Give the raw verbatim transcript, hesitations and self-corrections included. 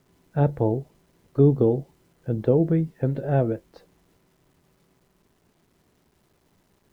Apple, Google, Adobe and Avid.